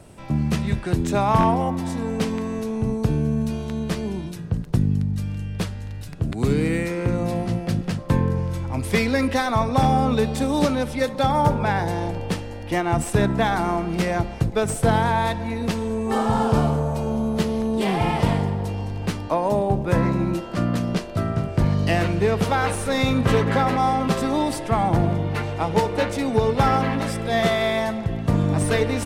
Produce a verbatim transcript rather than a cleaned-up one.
you could talk to. Well, I'm feeling kind of lonely too, and if you don't mind, can I sit down here beside you? Oh, yeah. Oh, babe. And if I seem to come on too strong, I hope that you will understand. I say these